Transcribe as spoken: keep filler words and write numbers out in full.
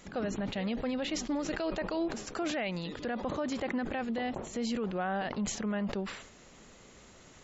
znaczenie, ponieważ jest muzyką taką z korzeni, która pochodzi tak naprawdę ze źródła instrumentów